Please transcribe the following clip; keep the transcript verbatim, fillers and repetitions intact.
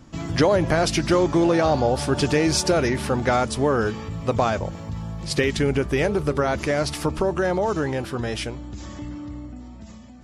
Join Pastor Joe Guglielmo for today's study from God's Word, the Bible. Stay tuned at the end of the broadcast for program ordering information.